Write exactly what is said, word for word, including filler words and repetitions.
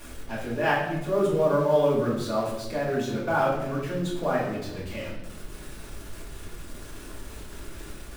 After that, he throws water all over himself, scatters it about, and returns quietly to the camp.